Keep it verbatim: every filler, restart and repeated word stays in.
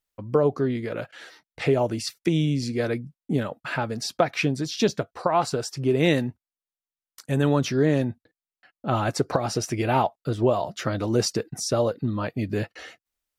a broker, you got to pay all these fees, you got to, you know, have inspections. It's just a process to get in. And then once you're in, uh, it's a process to get out as well, trying to list it and sell it, and might need to